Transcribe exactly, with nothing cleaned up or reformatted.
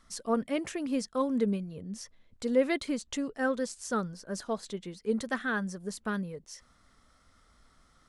on entering his own dominions, delivered his two eldest sons as hostages into the hands of the Spaniards.